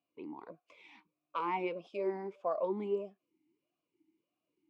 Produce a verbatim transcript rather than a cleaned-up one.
anymore. I am here for only